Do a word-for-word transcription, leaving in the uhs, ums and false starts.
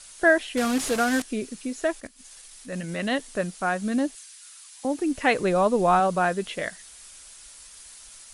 First, you only sit on her feet a few seconds, then a minute, then five minutes, holding tightly all the while by the chair.